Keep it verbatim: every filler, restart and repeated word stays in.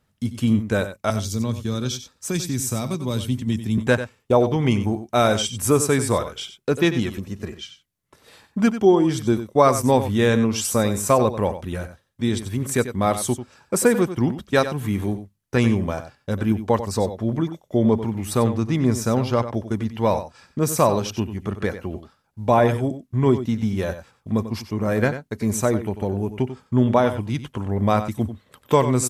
e quinta às dezanove horas, sexta e sábado às vinte e uma e trinta e ao domingo às dezasseis horas, até dia vinte e três. Depois de quase nove anos sem sala própria, desde vinte e sete de março, a Ceiba Troupe Teatro Vivo tem uma. Abriu portas ao público com uma produção de dimensão já pouco habitual, na Sala Estúdio Perpétuo. Bairro, noite e dia. Uma costureira, a quem sai o totoluto, num bairro dito problemático, torna-se